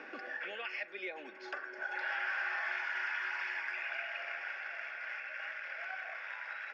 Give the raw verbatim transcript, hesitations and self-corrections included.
نرحب باليهود.